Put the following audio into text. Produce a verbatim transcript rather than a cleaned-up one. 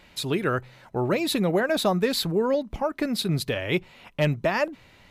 Leader, we're raising awareness on this World Parkinson's Day, and bad